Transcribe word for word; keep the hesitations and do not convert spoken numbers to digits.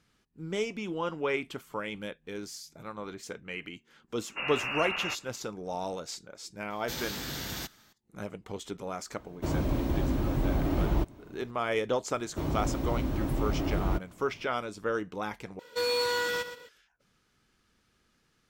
maybe one way to frame it is, I don't know that he said maybe, was, was righteousness and lawlessness. Now, I've been, I haven't posted the last couple of weeks, I've been busy with that, but in my adult Sunday school class, I'm going through First John, and First John is very black and white.